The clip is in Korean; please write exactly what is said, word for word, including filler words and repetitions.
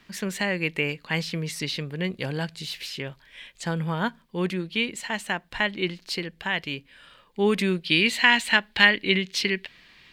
방송사역에 대해 관심 있으신 분은 연락 주십시오. 전화 오육이 사사팔 일칠팔이 오육이 사사팔 일칠팔이